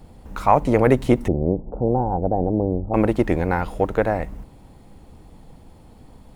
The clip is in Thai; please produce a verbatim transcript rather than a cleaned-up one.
เขาจะยังไม่ได้คิดถึงข้างหน้าก็ได้นะมึงเขาไม่ได้คิดถึงอนาคตก็ได้